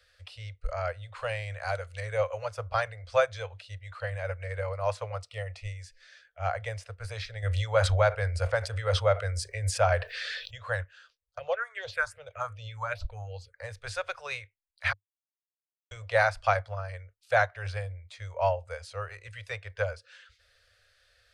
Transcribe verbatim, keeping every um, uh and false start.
keep uh, Ukraine out of NATO. It wants a binding pledge that will keep Ukraine out of NATO, and also wants guarantees uh, against the positioning of U S weapons, offensive U S weapons inside Ukraine. I'm wondering your assessment of the U S goals, and specifically how the gas pipeline factors into all of this, or if you think it does.